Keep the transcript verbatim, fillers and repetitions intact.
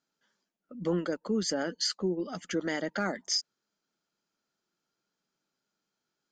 Bungakuza School of Dramatic Arts.